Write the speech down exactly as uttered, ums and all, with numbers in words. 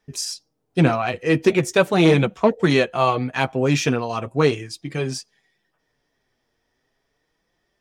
it's, you know, I, I think it's definitely an appropriate um, appellation in a lot of ways, because